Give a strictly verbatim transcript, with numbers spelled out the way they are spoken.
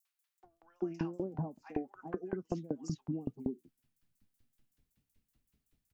really helpful. I order from there at least once a week.